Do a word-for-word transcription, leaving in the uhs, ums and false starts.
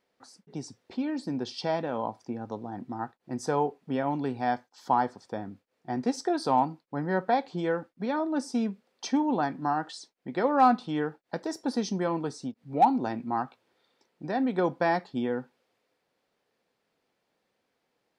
disappears in the shadow of the other landmark, and so we only have five of them. And this goes on. When we are back here, we only see two landmarks. We go around here. At this position, we only see one landmark. And then we go back here.